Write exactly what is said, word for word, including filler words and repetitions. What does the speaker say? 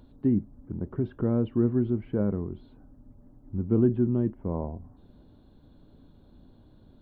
steep in the crisscross rivers of shadows, in the village of nightfall.